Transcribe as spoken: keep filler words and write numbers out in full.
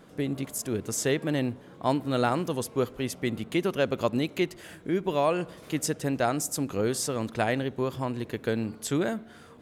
Bindung zu tun. Das sieht man in anderen Ländern, wo es Buchpreisbindung gibt oder eben gerade nicht gibt. Überall gibt es eine Tendenz zum Grösseren und kleinere Buchhandlungen gehen zu.